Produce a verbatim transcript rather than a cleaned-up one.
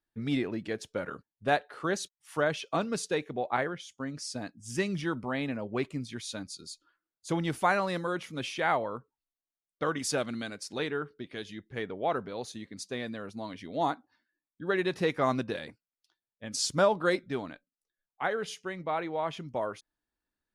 immediately gets better. That crisp, fresh, unmistakable Irish Spring scent zings your brain and awakens your senses. So when you finally emerge from the shower, thirty-seven minutes later, because you pay the water bill so you can stay in there as long as you want, you're ready to take on the day and smell great doing it. Irish Spring Body Wash and Bar